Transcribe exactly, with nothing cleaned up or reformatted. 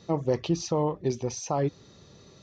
Wakiso is the site